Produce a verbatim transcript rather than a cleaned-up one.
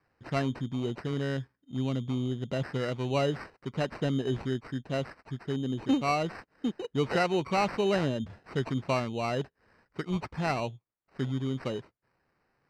trying to be a trainer. You want to be the best there ever was. To catch them is your true test. To train them is your cause. You'll travel across the land, searching far and wide, for each pal for you to enslave.